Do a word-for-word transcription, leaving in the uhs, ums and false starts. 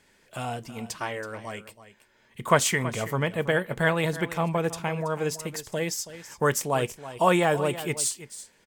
uh, the entire like equestrian government apparently has become by the time wherever this takes place, where it's like, oh yeah, like it's